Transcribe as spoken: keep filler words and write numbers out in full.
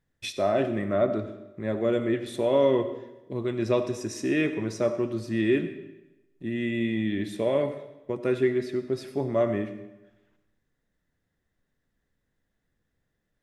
estágio, nem nada. Nem agora é mesmo só organizar o T C C, começar a produzir ele e só contagem regressiva para se formar mesmo.